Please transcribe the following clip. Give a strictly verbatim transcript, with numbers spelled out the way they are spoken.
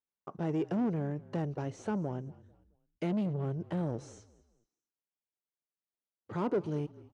by the owner than by someone, anyone else. Probably